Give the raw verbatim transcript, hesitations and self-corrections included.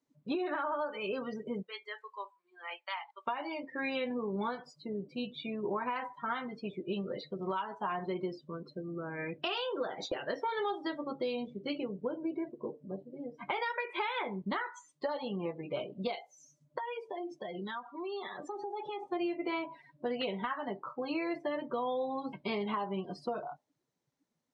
You know, it was, it's been difficult for me like that. But finding a Korean who wants to teach you or has time to teach you English, because a lot of times they just want to learn English. Yeah, that's one of the most difficult things. You think it wouldn't be difficult, but it is. And number ten, not studying every day. Yes. Study, study, study. Now, for me, sometimes I can't study every day. But again, having a clear set of goals and having a sort of